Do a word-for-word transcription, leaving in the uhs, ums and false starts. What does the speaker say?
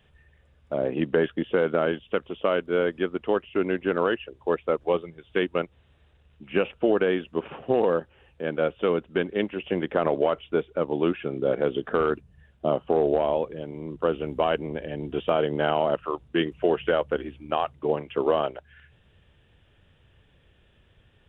uh, he basically said, I stepped aside to give the torch to a new generation. Of course, that wasn't his statement just four days before. And uh, so it's been interesting to kind of watch this evolution that has occurred uh, for a while in President Biden and deciding now after being forced out that he's not going to run.